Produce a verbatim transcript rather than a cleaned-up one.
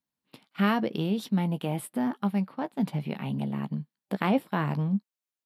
habe ich meine Gäste auf ein Kurzinterview eingeladen. Drei Fragen,